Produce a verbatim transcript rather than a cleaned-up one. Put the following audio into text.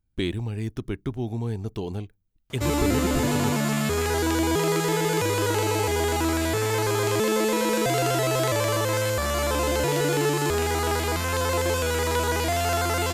പെരുമഴയത്ത് പെട്ടുപോകുമോ എന്ന തോന്നൽ എന്നെ പേടിപ്പെടുത്തുന്നു.